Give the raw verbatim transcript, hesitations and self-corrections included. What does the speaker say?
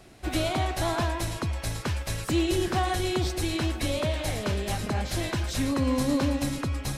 Тихо лишь тебе я прошепчу.